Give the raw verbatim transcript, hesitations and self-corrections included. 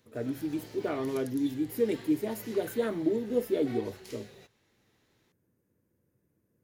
Vi si disputavano la giurisdizione ecclesiastica sia a Amburgo sia a York.